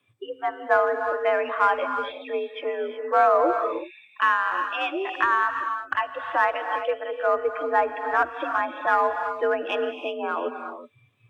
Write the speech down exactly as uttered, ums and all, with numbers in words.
even though it's a very hard industry to grow um, in, um, I decided to give it a go because I do not see myself doing anything else.